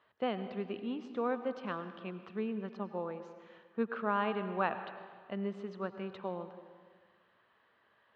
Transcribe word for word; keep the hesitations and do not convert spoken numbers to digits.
Then through the east door of the town came three little boys, who cried and wept, and this is what they told.